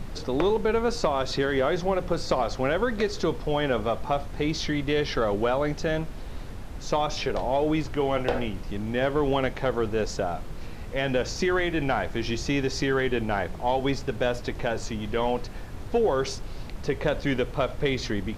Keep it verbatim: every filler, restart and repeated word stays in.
Just a little bit of a sauce here. You always want to put sauce. Whenever it gets to a point of a puff pastry dish or a Wellington, sauce should always go underneath. You never want to cover this up. And a serrated knife, as you see the serrated knife, always the best to cut so you don't force to cut through the puff pastry.